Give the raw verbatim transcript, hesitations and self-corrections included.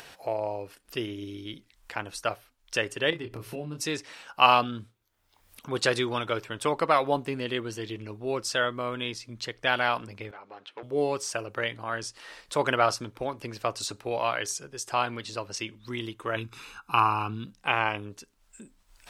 of the kind of stuff day to day, the performances, um, which I do want to go through and talk about. One thing they did was they did an award ceremony, so you can check that out, and they gave out a bunch of awards celebrating artists, talking about some important things about to support artists at this time, which is obviously really great. Um, and